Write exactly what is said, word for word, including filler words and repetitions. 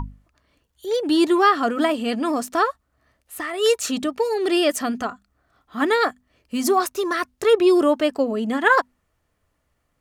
यी बिरुवाहरूलाई हेर्नुहोस् त, साह्रै छिटो पो उम्रिएछन् त! हन हिजो अस्ति मात्रै बिउ रोपेको होइन र?